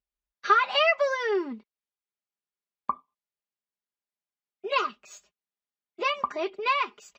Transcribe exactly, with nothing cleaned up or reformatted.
Hot air balloon. Next. Then click Next.